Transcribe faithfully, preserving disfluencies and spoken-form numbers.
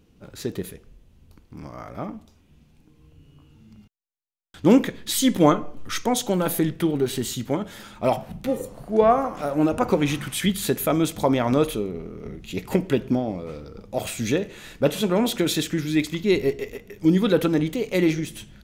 cet effet. Voilà. Donc, six points. Je pense qu'on a fait le tour de ces six points. Alors, pourquoi on n'a pas corrigé tout de suite cette fameuse première note euh, qui est complètement euh, hors sujet? Bah, tout simplement parce que c'est ce que je vous ai expliqué. Et, et, au niveau de la tonalité, elle est juste.